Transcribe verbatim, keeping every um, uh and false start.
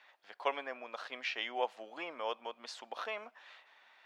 וכל מיני מונחים שיהיו עבורי מאוד מאוד מסובכים,